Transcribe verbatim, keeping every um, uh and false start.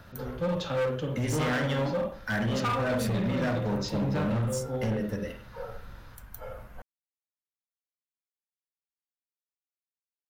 Ese año Ariel fue absorbida por Components Ltd.